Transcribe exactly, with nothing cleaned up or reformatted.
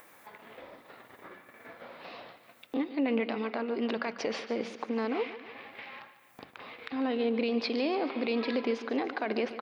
రెండు టమాటాలు ఇందులో కట్ చేసి వేసుకున్నాను. అలాగే గ్రీన్ చిల్లీ ఒక గ్రీన్ చిల్లీ తీసుకుని అది కడిగేసుకున్నాను.